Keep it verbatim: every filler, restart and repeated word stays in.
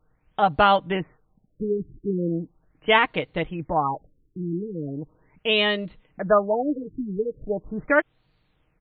about this deerskin jacket that he bought in Maine, and the longer he looks, well, he starts